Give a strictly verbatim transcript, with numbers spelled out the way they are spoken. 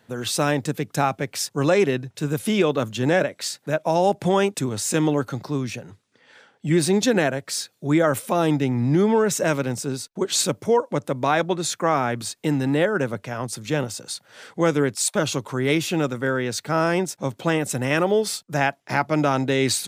There are scientific topics related to the field of genetics that all point to a similar conclusion. Using genetics, we are finding numerous evidences which support what the Bible describes in the narrative accounts of Genesis, whether it's special creation of the various kinds of plants and animals that happened on days